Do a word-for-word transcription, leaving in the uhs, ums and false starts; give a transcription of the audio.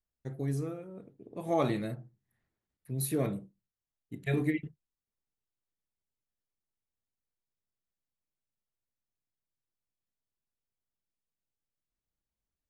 a coisa role, né? Funcione. E pelo que